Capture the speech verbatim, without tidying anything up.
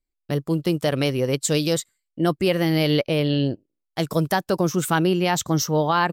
el punto intermedio. De hecho, ellos no pierden el, el, el contacto con sus familias, con su hogar,